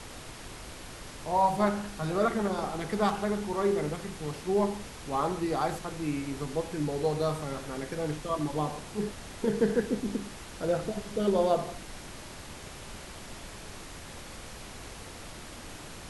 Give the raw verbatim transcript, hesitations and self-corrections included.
اه فاهم، خلي بالك انا انا كده هحتاجك قريب، انا داخل في مشروع وعندي عايز حد يظبط لي الموضوع ده، فاحنا على كده هنشتغل مع بعض. هنحتاج نشتغل مع بعض.